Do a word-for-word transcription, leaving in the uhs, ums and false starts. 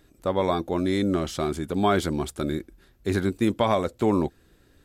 tavallaan kun on niin innoissaan siitä maisemasta, niin ei se nyt niin pahalle tunnu.